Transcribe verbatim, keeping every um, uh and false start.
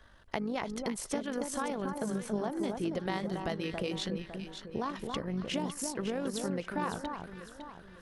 And yet, instead of the silence and the solemnity demanded by the occasion, laughter and jests arose from the crowd.